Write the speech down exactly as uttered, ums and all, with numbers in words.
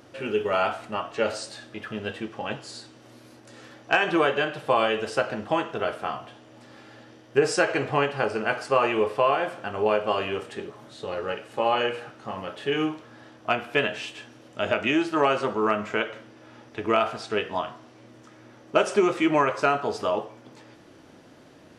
through the graph, not just between the two points, and to identify the second point that I found. This second point has an x value of five and a y value of two. So I write five comma two. I'm finished. I have used the rise over run trick to graph a straight line. Let's do a few more examples though.